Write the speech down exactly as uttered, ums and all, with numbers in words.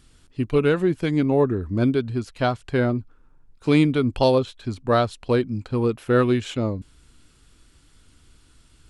He put everything in order, mended his caftan, cleaned and polished his brass plate until it fairly shone.